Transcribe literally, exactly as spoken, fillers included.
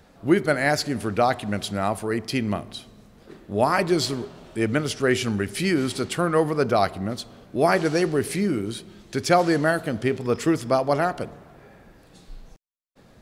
We've been asking for documents now for eighteen months. Why does the, the administration refuse to turn over the documents? Why do they refuse to tell the American people the truth about what happened?